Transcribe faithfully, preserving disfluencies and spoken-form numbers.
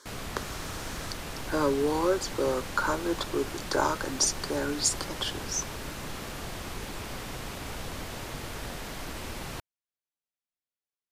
Her walls were covered with dark and scary sketches.